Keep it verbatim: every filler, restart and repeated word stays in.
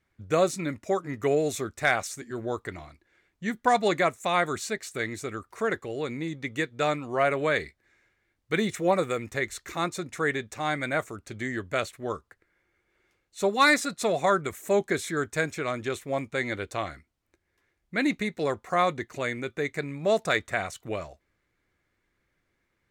dozen important goals or tasks that you're working on. You've probably got five or six things that are critical and need to get done right away. But each one of them takes concentrated time and effort to do your best work. So why is it so hard to focus your attention on just one thing at a time? Many people are proud to claim that they can multitask well.